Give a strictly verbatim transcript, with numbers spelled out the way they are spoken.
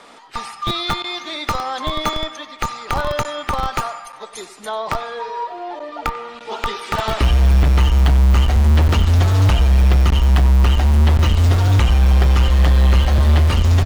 किसकी दीवानी ब्रिज की हर बाधा, वो किसना है, वो किसना है।